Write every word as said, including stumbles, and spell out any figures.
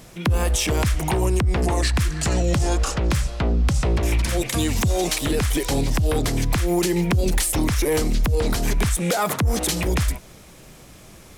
Дача, обгоним ваш кадиллак. Волк не волк, если он волк. Курим бонг, слушаем понг. Без тебя в крути будто